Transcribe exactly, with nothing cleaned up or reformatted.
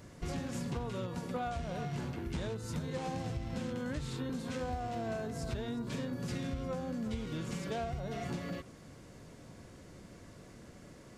Just full of pride, yes, the apparitions rise, change into a new disguise.